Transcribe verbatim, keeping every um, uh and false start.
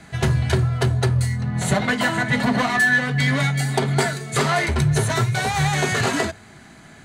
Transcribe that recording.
Sama jaxate ku ko am loo di wax